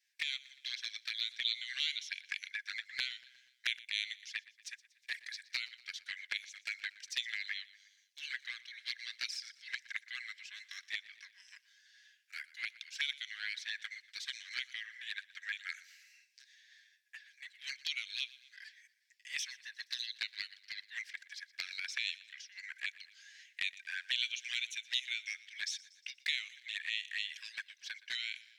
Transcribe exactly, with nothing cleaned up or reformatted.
Ja toisaalta tällainen tilanne on aina se, että eihän niitä niin näy merkkejä ennen kuin sit, sit, ehkä sitten taivuttaisikaan, mutta eihän sitä tämän tyyppistä signaalia ollenkaan tullut. Varmaan tässä se poliittinen kannatus antaa tietyllä tavalla koettua selkänojaa siitä, mutta samaan aikaan on niin, että meillä niin on todella iso koko talouteen vaikuttava konflikti sitten päällä, ja se ei ole kyllä Suomen etu. Et Ville tuossa mainitsi, että vihreältä tulisi tukea, niin ei, ei hallituksen työ